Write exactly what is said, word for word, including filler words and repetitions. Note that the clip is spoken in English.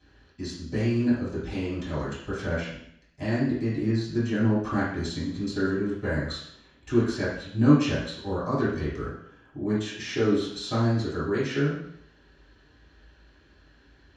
is the bane of the paying teller's profession, and it is the general practice in conservative banks to accept no checks or other paper which shows signs of erasure